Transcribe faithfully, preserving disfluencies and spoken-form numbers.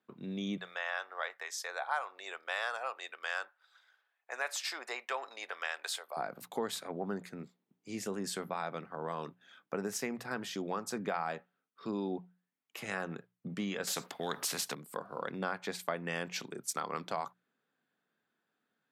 need a man, right? They say that, I don't need a man, I don't need a man. And that's true. They don't need a man to survive. Of course, a woman can easily survive on her own. But at the same time, she wants a guy who can be a support system for her, and not just financially. That's not what I'm talking.